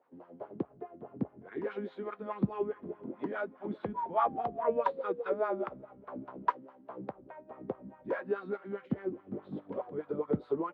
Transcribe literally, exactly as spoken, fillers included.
Я не сверну в голове, и отпустит папа просто тогда. Я не заключил, спокойно срочно.